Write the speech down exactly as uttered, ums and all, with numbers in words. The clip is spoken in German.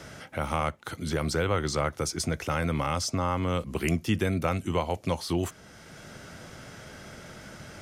Herr Haag, Sie haben selber gesagt, das ist eine kleine Maßnahme. Bringt die denn dann überhaupt noch so